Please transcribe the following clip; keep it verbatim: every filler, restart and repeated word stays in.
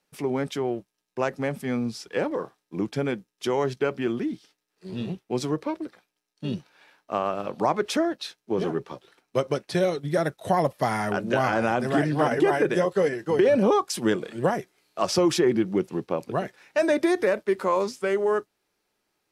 influential Black Memphians ever, Lieutenant George W. Lee, mm-hmm. was a Republican. Mm. Uh, Robert Church was yeah. a Republican. But but tell you got to qualify and, why. And I'm right, getting right, get right. Yo, go ahead, go ahead. Ben Hooks really right associated with Republicans, right? And they did that because they were